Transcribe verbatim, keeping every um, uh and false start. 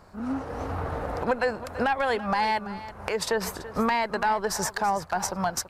Not really mad, it's just mad that all this is caused by someone's